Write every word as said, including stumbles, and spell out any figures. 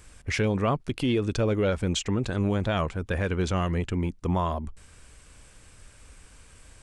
Michel dropped the key of the telegraph instrument and went out at the head of his army to meet the mob.